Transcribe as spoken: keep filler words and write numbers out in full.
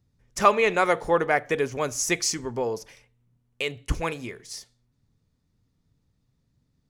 Tell me another quarterback that has won six Super Bowls in twenty years.